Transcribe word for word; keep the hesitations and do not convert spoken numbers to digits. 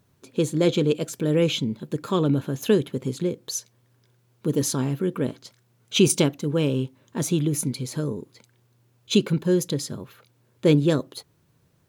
his leisurely exploration of the column of her throat with his lips. With a sigh of regret, she stepped away as he loosened his hold. She composed herself, then yelped,